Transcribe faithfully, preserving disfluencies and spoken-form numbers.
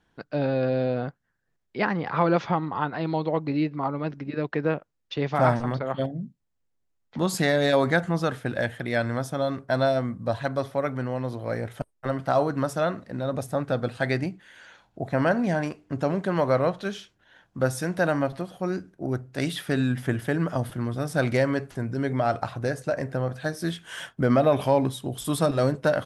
أه يعني احاول افهم عن اي موضوع جديد، معلومات جديدة وكده، شايفها احسن فاهمك بصراحة. فاهم. بص، هي هي وجهات نظر في الاخر. يعني مثلا انا بحب اتفرج من وانا صغير، فانا متعود مثلا ان انا بستمتع بالحاجه دي. وكمان يعني انت ممكن ما جربتش، بس انت لما بتدخل وتعيش في ال- في الفيلم او في المسلسل جامد، تندمج مع الاحداث، لا انت ما بتحسش بملل خالص. وخصوصا لو انت